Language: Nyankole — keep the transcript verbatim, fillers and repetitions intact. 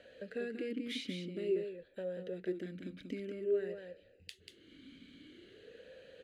akaga erikushembayo abantu bakatandika kuteera orwari.